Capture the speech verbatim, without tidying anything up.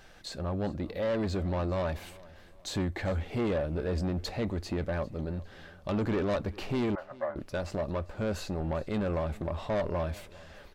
And I want the areas of my life to cohere, that there's an integrity about them. And I look at it like the keel. That's like my personal, my inner life, my heart life.